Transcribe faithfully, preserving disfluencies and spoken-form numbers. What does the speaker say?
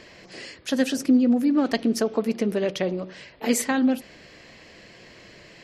Przede wszystkim nie mówimy o takim całkowitym wyleczeniu. Alzheimer